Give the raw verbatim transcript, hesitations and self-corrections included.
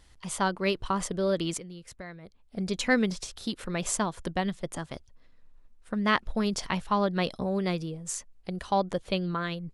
I saw great possibilities in the experiment and determined to keep for myself the benefits of it. From that point, I followed my own ideas and called the thing mine.